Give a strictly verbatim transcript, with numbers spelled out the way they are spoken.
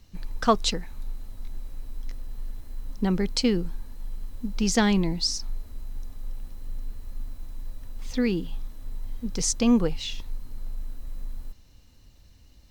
culture. Number two, designers. Three, distinguish.